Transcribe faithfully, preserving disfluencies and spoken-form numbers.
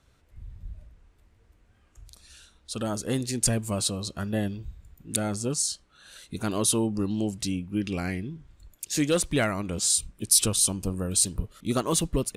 So that's engine type versus, and then that's this. You can also remove the grid line. So you just play around this. It's just something very simple. You can also plot